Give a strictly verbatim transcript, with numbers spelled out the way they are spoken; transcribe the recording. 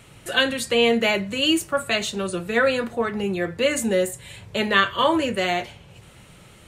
Understand that these professionals are very important in your business, and not only that,